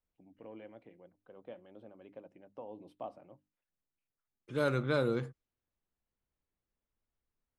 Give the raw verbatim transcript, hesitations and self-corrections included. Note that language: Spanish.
un problema que, bueno, creo que al menos en América Latina a todos nos pasa, ¿no? Claro, claro, es